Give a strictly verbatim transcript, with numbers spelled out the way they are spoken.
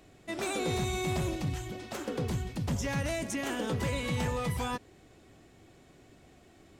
जारे जा बेवफा